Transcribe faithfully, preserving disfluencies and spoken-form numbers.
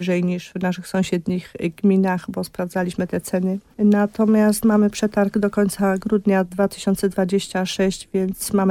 wyżej niż w naszych sąsiednich gminach, bo sprawdzaliśmy te ceny. Natomiast mamy przetarg do końca grudnia dwa tysiące dwudziestego szóstego, więc mamy